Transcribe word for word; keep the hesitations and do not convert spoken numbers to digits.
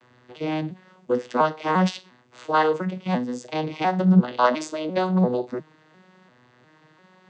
Jan, withdraw cash, fly over to Kansas and hand them the money. Honestly, no normal person.